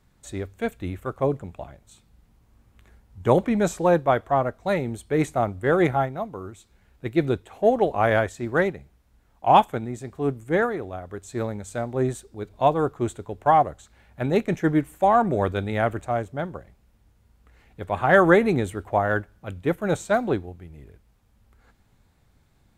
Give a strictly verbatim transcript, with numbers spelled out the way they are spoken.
of fifty for code compliance. Don't be misled by product claims based on very high numbers that give the total I I C rating. Often these include very elaborate ceiling assemblies with other acoustical products, and they contribute far more than the advertised membrane. If a higher rating is required, a different assembly will be needed.